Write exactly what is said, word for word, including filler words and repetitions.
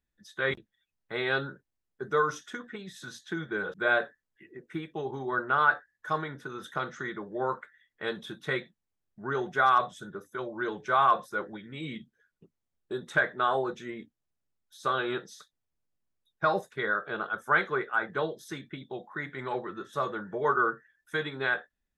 States. And there's two pieces to this, that people who are not coming to this country to work and to take real jobs and to fill real jobs that we need in technology, science, healthcare. And I, frankly, I don't see people creeping over the southern border, fitting that